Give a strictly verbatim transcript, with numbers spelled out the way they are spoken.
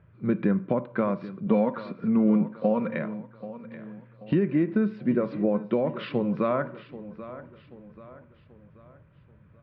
mit dem Podcast Dogs nun on air. Hier geht es, wie das Wort Dog schon sagt,